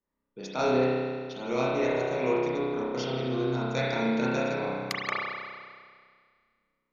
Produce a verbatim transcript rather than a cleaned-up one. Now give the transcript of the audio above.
Bestalde, txaloaldi errazak lortzeko proposamendu den antzean kalitatea zegoen.